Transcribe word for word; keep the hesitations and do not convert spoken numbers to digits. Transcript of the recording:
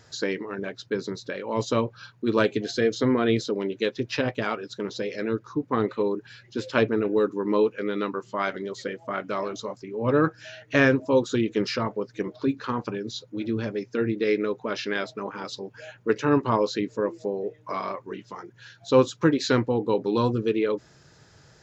same our next business day. Also, we'd like you to save some money, so when you get to checkout, it's going to say enter coupon code. Just type in the word remote and the number five, and you'll save five dollars off the order. And folks, so you can shop with complete confidence, we do have a thirty day no question asked, no hassle return policy for a full uh, refund. So it's pretty simple. Go below the video.